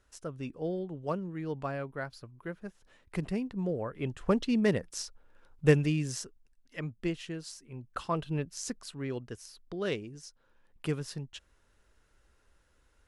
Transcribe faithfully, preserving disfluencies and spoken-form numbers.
of the old one-reel biographs of Griffith contained more in twenty minutes than these ambitious, incontinent six-reel displays give us in